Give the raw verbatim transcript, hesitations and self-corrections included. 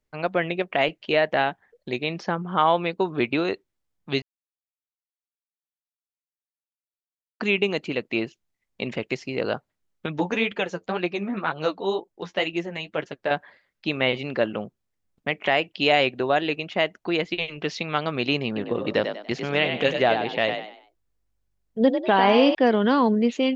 मंगा पढ़ने की ट्राई किया था, लेकिन समहाउ मेरे को वीडियो रीडिंग अच्छी लगती है इनफैक्ट इसकी जगह। मैं बुक रीड कर सकता हूँ, लेकिन मैं मांगा को उस तरीके से नहीं पढ़ सकता कि इमेजिन कर लूँ। मैं ट्राई किया एक दो बार, लेकिन शायद कोई ऐसी इंटरेस्टिंग मांगा मिली नहीं मेरे को अभी तक जिसमें मेरा इंटरेस्ट जागे शायद। तो ट्राई करो ना, ओमनी से